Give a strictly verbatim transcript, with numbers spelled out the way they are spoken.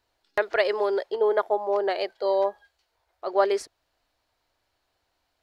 Siyempre, inuna ko muna ito pagwalis